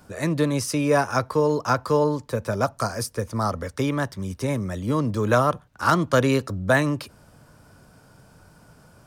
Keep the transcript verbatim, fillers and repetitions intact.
الإندونيسية أكول أكول تتلقى استثمار بقيمة مئتين مليون دولار عن طريق بنك